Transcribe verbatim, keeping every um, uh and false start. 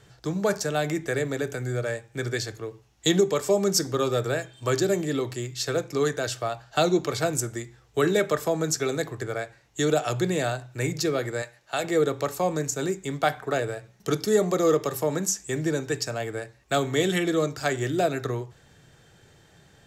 ತುಂಬ ಚೆನ್ನಾಗಿ ತೆರೆ ಮೇಲೆ ತಂದಿದ್ದಾರೆ ನಿರ್ದೇಶಕರು. ಇನ್ನು ಪರ್ಫಾರ್ಮೆನ್ಸ್ಗೆ ಬರೋದಾದ್ರೆ ಬಜರಂಗಿ ಲೋಕಿ, ಶರತ್ ಲೋಹಿತಾಶ್ವ ಹಾಗೂ ಪ್ರಶಾಂತ್ ಸಿದ್ದಿ ಒಳ್ಳೆ ಪರ್ಫಾರ್ಮೆನ್ಸ್ಗಳನ್ನೇ ಕೊಟ್ಟಿದ್ದಾರೆ. ಇವರ ಅಭಿನಯ ನೈಜವಾಗಿದೆ, ಹಾಗೆ ಅವರ ಪರ್ಫಾರ್ಮೆನ್ಸ್ ನಲ್ಲಿ ಇಂಪ್ಯಾಕ್ಟ್ ಕೂಡ ಇದೆ. ಪೃಥ್ವಿ ಅಂಬರ್ ಅವರ ಪರ್ಫಾರ್ಮೆನ್ಸ್ ಎಂದಿನಂತೆ ಚೆನ್ನಾಗಿದೆ. ನಾವು ಮೇಲ್ ಹೇಳಿರುವಂತಹ ಎಲ್ಲಾ ನಟರು